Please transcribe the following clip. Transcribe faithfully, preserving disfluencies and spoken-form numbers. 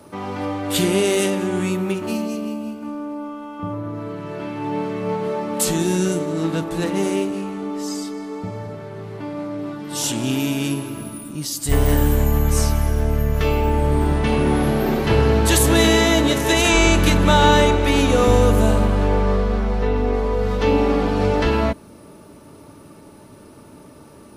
Carry me to the place she stands. Just when you think it might be over,